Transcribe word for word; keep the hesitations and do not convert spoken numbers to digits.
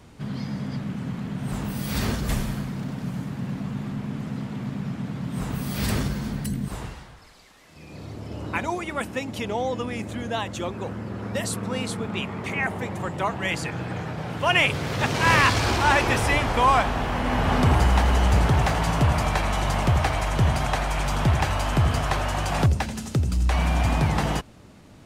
I know what you were thinking all the way through that jungle. This place would be perfect for dirt racing. Funny! I had the same thought.